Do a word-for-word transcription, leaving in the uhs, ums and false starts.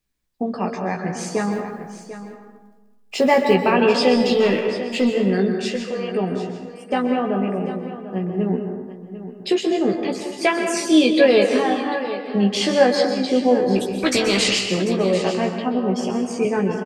烘烤出来很香，吃在嘴巴里，甚至甚至能吃出那种香料的那种，嗯，那种就是那种它香气，对，它它你吃的吃进去后，你不仅仅是食物的味道，它它那种香气让你